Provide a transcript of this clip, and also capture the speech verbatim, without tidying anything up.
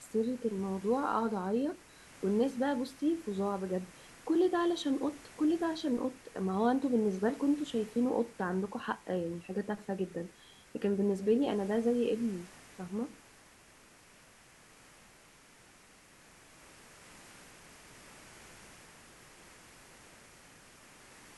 سيرة الموضوع أقعد أعيط، والناس بقى بُصّي فظاع بجد، كل ده علشان قط، كل ده عشان قط، ما هو أنتم بالنسبة لكم أنتم شايفينه قط، عندكم حق يعني حاجة تافهة جدًا، لكن بالنسبة لي أنا ده زي ابني، فاهمة؟